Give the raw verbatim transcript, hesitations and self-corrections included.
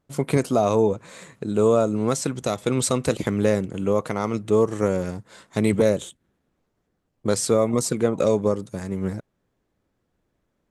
ممكن يطلع هو، اللي هو الممثل بتاع فيلم صمت الحملان، اللي هو كان عامل دور آه، هانيبال. بس هو ممثل جامد قوي برضه يعني.